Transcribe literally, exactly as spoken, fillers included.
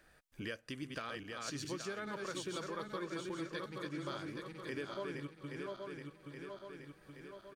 Le attività si svolgeranno presso i laboratori del Politecnico di Bari e del Polo